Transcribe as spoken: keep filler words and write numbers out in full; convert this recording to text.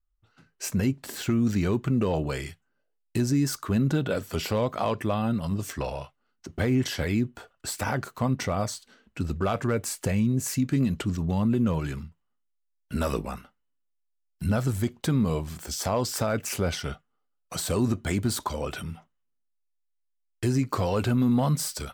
Snaked through the open doorway, Izzy squinted at the chalk outline on the floor, the pale shape, a stark contrast to the blood-red stain seeping into the worn linoleum. Another one. Another victim of the South Side Slasher, or so the papers called him. Izzy called him a monster.